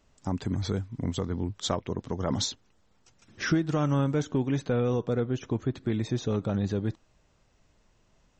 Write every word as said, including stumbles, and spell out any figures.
ამ თემაზე მომზადებულ საავტორო პროგრამას. შვიდ ნოემბერს Google-ის დეველოპერების ჯგუფი თბილისის ორგანიზებით